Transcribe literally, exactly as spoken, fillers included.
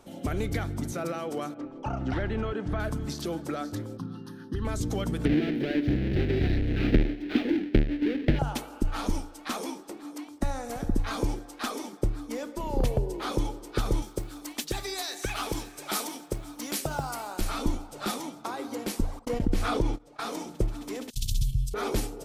My nigga, it's a lawa. You already know the vibe, it's Joe Black. Me my squad with the mad vibe.